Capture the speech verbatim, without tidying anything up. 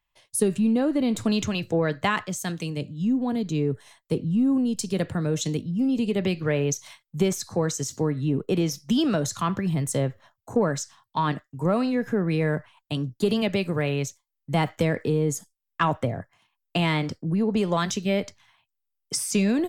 So if you know that in twenty twenty-four, that is something that you want to do, that you need to get a promotion, that you need to get a big raise, this course is for you. It is the most comprehensive course on growing your career and getting a big raise that there is out there. And we will be launching it soon.